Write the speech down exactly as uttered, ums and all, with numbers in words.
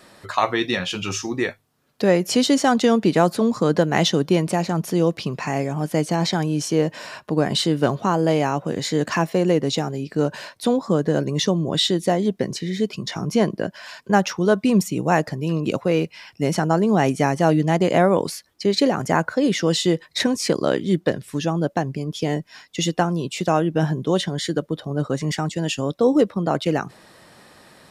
咖啡店甚至书店。对，其实像这种比较综合的买手店加上自有品牌，然后再加上一些不管是文化类啊或者是咖啡类的这样的一个综合的零售模式，在日本其实是挺常见的。那除了 Beams 以外，肯定也会联想到另外一家叫 United Arrows， 其实这两家可以说是撑起了日本服装的半边天，就是当你去到日本很多城市的不同的核心商圈的时候，都会碰到这两